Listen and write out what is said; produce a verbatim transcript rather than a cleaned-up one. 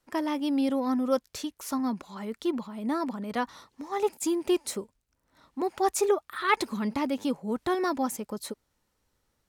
का लागि मेरो अनुरोध ठिकसँग भयो कि भएन भनेर म अलिक चिन्तित छु। म पछिल्लो आठ घन्टादेखि होटलमा बसेको छु।